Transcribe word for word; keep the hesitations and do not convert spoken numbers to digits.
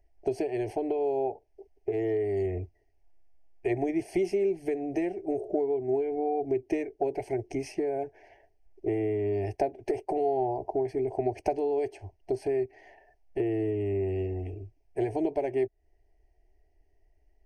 Entonces, en el fondo, eh, es muy difícil vender un juego nuevo, meter otra franquicia. Eh, está, es como, ¿cómo decirlo? Como que está todo hecho. Entonces, eh, en el fondo, para que